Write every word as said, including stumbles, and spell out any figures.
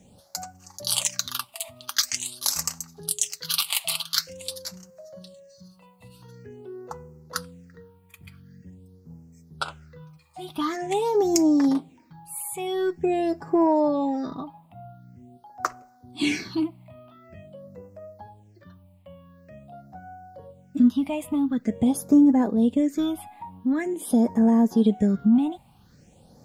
We got Lemmy! Super cool! And do you guys know what the best thing about Legos is? One set allows you to build many